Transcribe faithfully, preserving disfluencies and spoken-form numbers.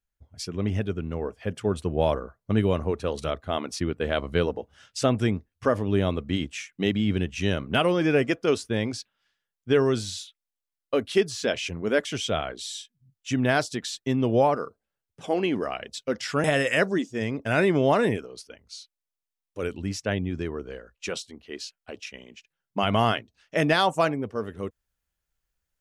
I said, let me head to the north, head towards the water. Let me go on hotels dot com and see what they have available. Something preferably on the beach, maybe even a gym. Not only did I get those things, there was a kids session with exercise, gymnastics in the water, pony rides, a train, had everything, and I didn't even want any of those things. But at least I knew they were there, just in case I changed my mind. And now finding the perfect hotel.